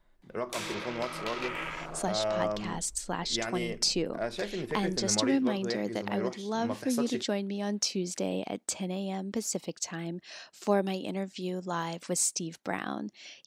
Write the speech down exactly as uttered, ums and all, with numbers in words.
رقم تليفون واتس برضه slash podcast slash twenty-two. And just a reminder that I would love for you to join me on Tuesday at ten a.m. Pacific time for my interview live with Steve Brown.